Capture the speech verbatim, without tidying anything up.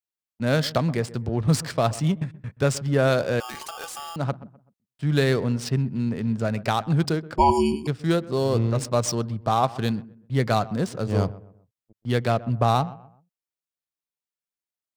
Ne, Stammgäste-Bonus quasi, dass wir, äh, hat Süle uns hinten in seine Gartenhütte geführt, so Mhm. das, was so die Bar für den Biergarten ist, also Ja. Biergarten-Bar.